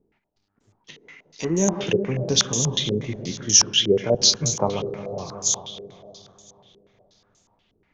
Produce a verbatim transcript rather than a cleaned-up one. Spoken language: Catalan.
Ella freqüenta salons científics i societats intel·lectuals.